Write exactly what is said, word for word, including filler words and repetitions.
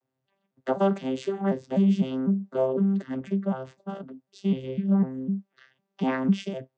The location was Beijing Golden Country Golf Club, Xilun Township.